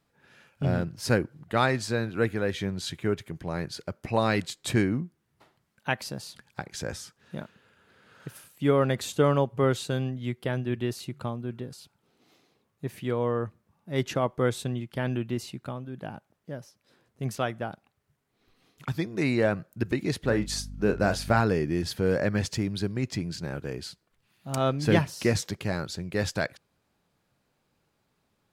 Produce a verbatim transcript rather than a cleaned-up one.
Mm. Um, so guides and regulations, security compliance applied to access. Access. Yeah. If you're an external person, you can do this, you can't do this. If you're H R person, you can do this, you can't do that. Yes, things like that. I think the um, the biggest place that that's valid is for M S Teams and meetings nowadays. Um, so yes. guest accounts and guest access.